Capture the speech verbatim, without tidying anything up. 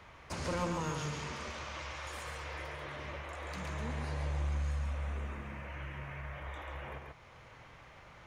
Промажу.